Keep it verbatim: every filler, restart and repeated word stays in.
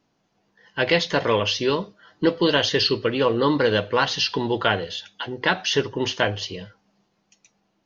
Aquesta relació no podrà ser superior al nombre de places convocades, en cap circumstància.